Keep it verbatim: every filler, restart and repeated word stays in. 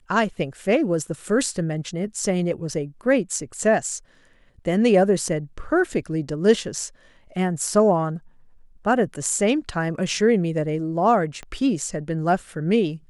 I think Faye was the first to mention it, saying it was a great success. Then the other said perfectly delicious, and so on, but at the same time assuring me that a large piece had been left for me.